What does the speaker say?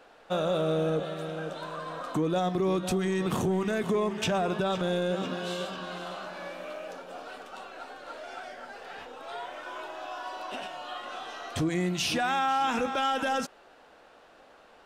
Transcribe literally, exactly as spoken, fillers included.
گلم رو تو این خونه گم کردمش، تو این شهر بعد از